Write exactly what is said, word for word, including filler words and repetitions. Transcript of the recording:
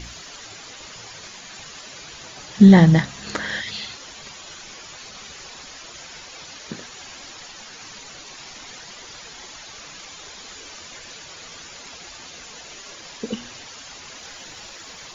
lana.